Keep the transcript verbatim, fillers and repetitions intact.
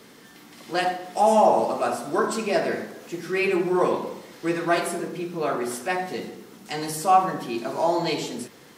Let all of us work together to create a world where the rights of the people are respected and the sovereignty of all nations